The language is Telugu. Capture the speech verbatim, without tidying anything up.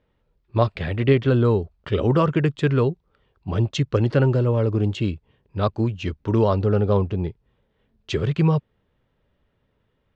మా కాండిడేట్లలో క్లౌడ్ ఆర్కిటెక్చర్లో మంచి పనితనం గల వాళ్ళ గురించి నాకు ఎప్పుడూ ఆందోళనగా ఉంటుంది. చివరికి మా